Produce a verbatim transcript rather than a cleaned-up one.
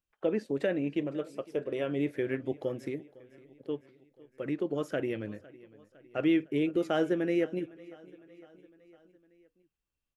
कभी सोचा नहीं कि मतलब सबसे बढ़िया मेरी फेवरेट बुक कौन सी है। तो पढ़ी तो बहुत सारी है मैंने। अभी एक दो साल से मैंने ये अपनी